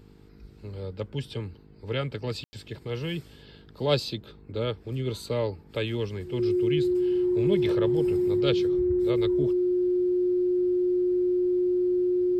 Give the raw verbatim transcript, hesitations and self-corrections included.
допустим, варианты классических ножей, классик, да, универсал, таежный, тот же турист, у многих работают на дачах, да, на кухне.